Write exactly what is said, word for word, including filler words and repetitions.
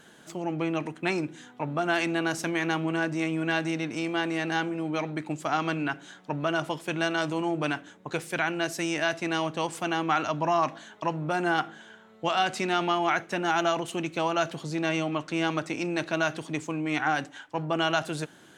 ثورا بين الركنين. ربنا إننا سمعنا مناديا ينادي للإيمان أن آمنوا بربكم فآمنا ربنا فاغفر لنا ذنوبنا وكفر عنا سيئاتنا وتوفنا مع الأبرار ربنا وآتنا ما وعدتنا على رسلك ولا تخزنا يوم القيامة إنك لا تخلف الميعاد ربنا لا تزغ